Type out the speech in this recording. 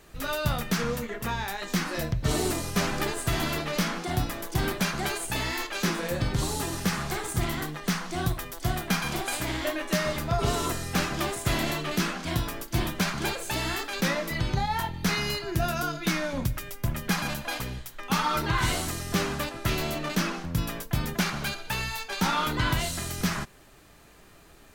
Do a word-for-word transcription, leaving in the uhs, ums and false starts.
Love through your mind, she said. Ooh, don't stop, don't, don't, don't stop. She said. Ooh, don't stop, don't, don't, don't stop. Let me tell you more. Ooh, don't stop, don't, don't, don't stop. Baby, let me love you all night, all night.